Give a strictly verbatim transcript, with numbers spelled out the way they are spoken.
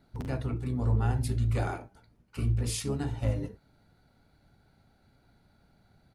è pubblicato il primo romanzo di Garp, che impressiona Hele.